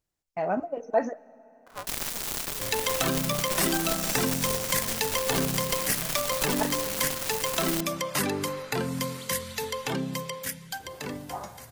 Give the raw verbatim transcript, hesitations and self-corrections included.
Ela mesma. Mas